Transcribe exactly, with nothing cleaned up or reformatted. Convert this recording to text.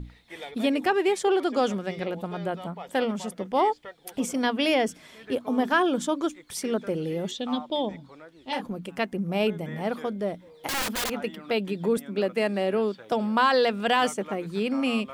Γενικά, παιδιά, σε όλο τον κόσμο δεν είναι καλά τα μαντάτα. Θέλω να σας το πω. Οι συναυλίες, ο μεγάλος όγκος ψιλοτελείωσε, να πω. Έχουμε και κάτι Maiden έρχονται. Θα έρχεται και η Peggy Gou στην Πλατεία Νερού. Το Μάλε Βράσε θα γίνει.